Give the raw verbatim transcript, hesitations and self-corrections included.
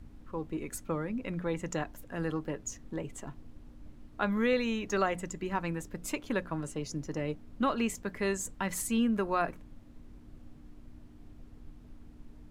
we'll be exploring in greater depth a little bit later. I'm really delighted to be having this particular conversation today, not least because I've seen the work